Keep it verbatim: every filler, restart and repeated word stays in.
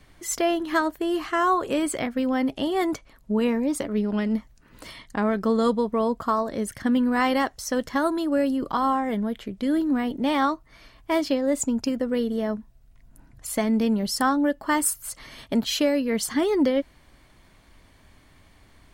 staying healthy? How is everyone, and where is everyone? Our global roll call is coming right up, so tell me where you are and what you're doing right now as you're listening to the radio. Send in your song requests and share your sayander